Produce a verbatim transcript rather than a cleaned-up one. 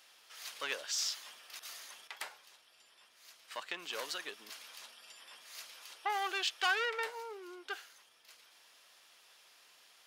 Look at this. Fucking job's a good one. All this diamond!